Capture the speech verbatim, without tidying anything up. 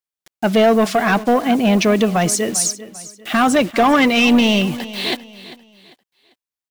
Available for Apple and Android devices. How's it going, Amy?